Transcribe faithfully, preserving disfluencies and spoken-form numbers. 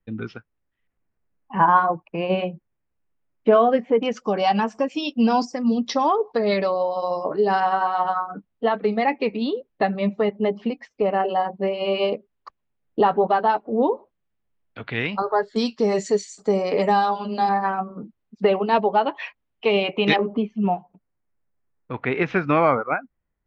viendo esa. Ah, ok. Yo de series coreanas casi no sé mucho, pero la, la primera que vi también fue Netflix, que era la de la abogada Wu, Ok. algo así, que es este, era una de una abogada que tiene Eh, autismo. ok, esa es nueva, ¿verdad?